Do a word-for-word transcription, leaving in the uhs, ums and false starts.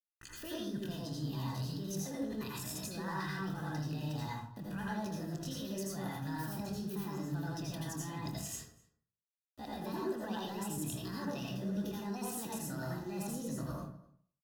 Free paging reality gives open access to our high-quality data, the product of the meticulous work of our thirteen thousand volunteer transcribers. But without the right licensing, our data will become less flexible and less usable.